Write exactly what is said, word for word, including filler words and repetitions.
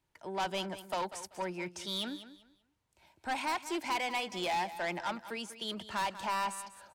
loving folks for your team. Perhaps you've had an idea for an Umphreys-themed podcast